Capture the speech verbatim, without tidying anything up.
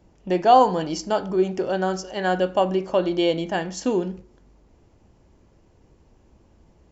the government is not going to announce another public holiday anytime soon